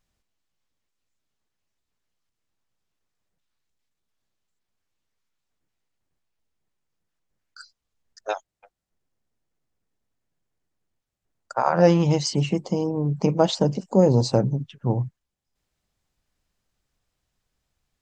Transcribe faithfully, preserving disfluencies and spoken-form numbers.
Cara, em Recife tem, tem bastante coisa, sabe? Tipo,